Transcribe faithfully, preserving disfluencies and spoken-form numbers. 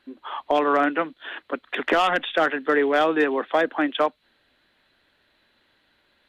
all around them. But Kilcar had started very well. They were five points up